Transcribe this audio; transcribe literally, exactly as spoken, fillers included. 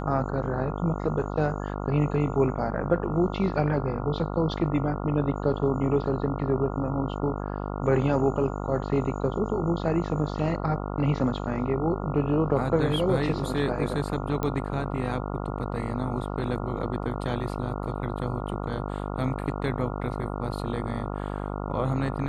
हाँ कर रहा है, तो मतलब बच्चा कहीं ना कहीं बोल पा रहा है। बट वो चीज़ अलग है, हो सकता है उसके दिमाग में ना दिक्कत हो, न्यूरो सर्जन की जरूरत ना हो उसको, बढ़िया वोकल कॉर्ड से ही दिक्कत हो, तो वो सारी समस्याएं आप नहीं समझ पाएंगे। वो जो जो डॉक्टर आदर्श रहेगा वो भाई, अच्छे से समझ उसे उसे पाएगा। सब जगह दिखा दिया है, आपको तो पता ही है ना, उस पे लगभग अभी तक चालीस लाख का खर्चा हो चुका है। हम कितने डॉक्टर्स के पास चले गए हैं, और हमने इतने